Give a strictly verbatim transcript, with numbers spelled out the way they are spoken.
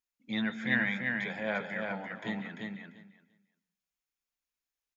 interfering, interfering to have, to your, have own your own opinion. opinion.